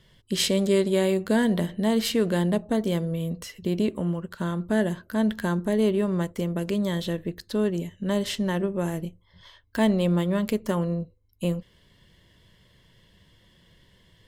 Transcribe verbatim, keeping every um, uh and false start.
Ishengero rya Uganda narishi Uganda Parliament riri omuri Kampala kandi Kampala eri omu matemba g'enyanja Victoria narishi Nalubaale kandi neemanywa nk'etawuni enkuru